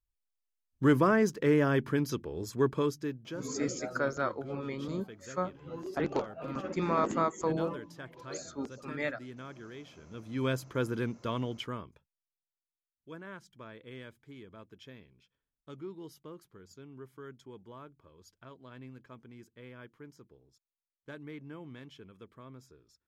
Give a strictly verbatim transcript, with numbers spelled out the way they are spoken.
Revised A I principles were posted just gusesekaza ubumenyi fa ariko umutima w'apfapfa wo sukumera. The inauguration of U S President Donald Trump. When asked by A F P about the change, a Google spokesperson referred to a blog post outlining the company's A I principles that made no mention of the promises